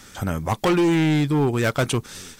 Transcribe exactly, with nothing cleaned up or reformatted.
하나요. 막걸리도 약간 좀